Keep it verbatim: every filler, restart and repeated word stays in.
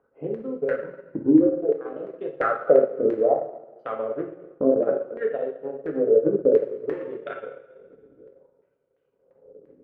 हिंदू धर्म जीवन को आनंद के साथ साथ परिवार, सामाजिक और राष्ट्रीय दायित्वों से निवेदन करते हुए देता है।